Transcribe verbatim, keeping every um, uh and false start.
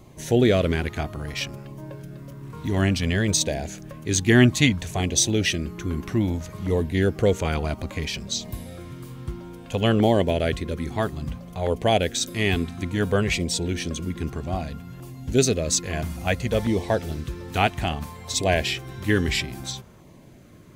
Fully automatic operation. Your engineering staff is guaranteed to find a solution to improve your gear profile applications. To learn more about I T W Heartland, our products, and the gear burnishing solutions we can provide, visit us at I T W heartland dot com slash gear machines.